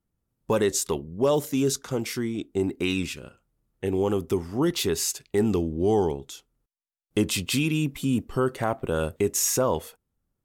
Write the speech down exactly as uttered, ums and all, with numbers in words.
but it's the wealthiest country in Asia and one of the richest in the world. Its G D P per capita itself